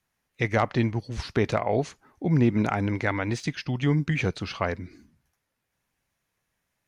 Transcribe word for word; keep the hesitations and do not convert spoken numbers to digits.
Er gab den Beruf später auf, um neben einem Germanistikstudium Bücher zu schreiben.